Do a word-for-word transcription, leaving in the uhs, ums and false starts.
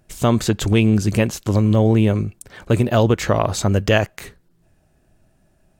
thumps its wings against the linoleum like an albatross on the deck.